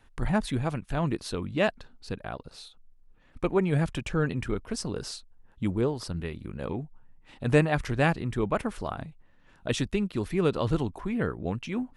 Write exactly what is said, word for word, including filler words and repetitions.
"Perhaps you haven't found it so yet," said Alice. "But when you have to turn into a chrysalis, you will some day, you know, and then after that into a butterfly, I should think you'll feel it a little queer, won't you?"